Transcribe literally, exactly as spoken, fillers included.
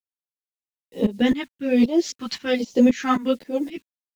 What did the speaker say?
Eee, ben hep böyle Spotify listeme şu an bakıyorum, hep